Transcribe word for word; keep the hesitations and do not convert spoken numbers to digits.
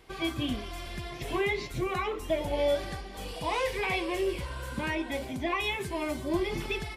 city. Schools throughout the world, all driven by the desire for a holistic